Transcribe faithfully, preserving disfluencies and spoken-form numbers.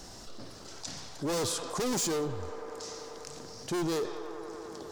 was crucial to the